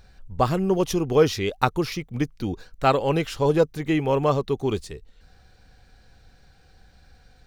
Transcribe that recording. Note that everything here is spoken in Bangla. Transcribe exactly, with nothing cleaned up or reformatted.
বাহান্ন বছর বয়সে আকস্মিক মৃত্যু তাঁর অনেক সহযাত্রীকেই মর্মাহত করেছে